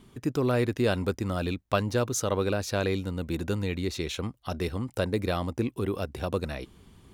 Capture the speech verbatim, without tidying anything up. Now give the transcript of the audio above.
ആയിരത്തി തൊള്ളായിരത്തി അമ്പത്തിനാലിൽ പഞ്ചാബ് സർവകലാശാലയിൽ നിന്ന് ബിരുദം നേടിയ ശേഷം അദ്ദേഹം തന്റെ ഗ്രാമത്തിൽ ഒരു അദ്ധ്യാപകനായി.